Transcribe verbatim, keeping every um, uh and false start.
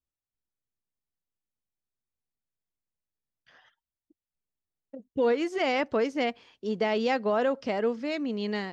Pois é, pois é. E daí agora eu quero ver, menina.